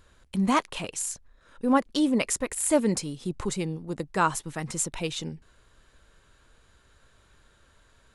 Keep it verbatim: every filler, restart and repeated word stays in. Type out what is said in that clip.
In that case, we might even expect seventy, he put in with a gasp of anticipation.